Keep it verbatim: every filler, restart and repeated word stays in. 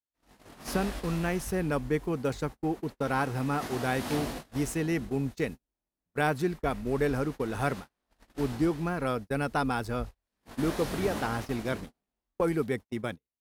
सन् उन्नाइस सय नब्बेको दशकको उत्तरार्धमा उदाएको गिसेले बुन्डचेन ब्राजिलका मोडेलहरूको लहरमा उद्योगमा र जनतामाझ लोकप्रियता हासिल गर्ने पहिलो व्यक्ति बने।